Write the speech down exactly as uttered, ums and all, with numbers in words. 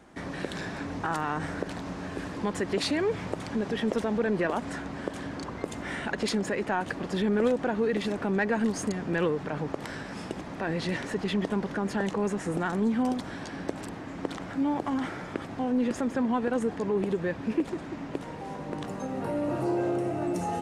A moc se těším, netuším, co tam budeme dělat. A těším se i tak, protože miluju Prahu, i když je takhle mega hnusně, miluju Prahu. Takže se těším, že tam potkám třeba někoho zase známýho. No a hlavně, že jsem se mohla vyrazit po dlouhé době.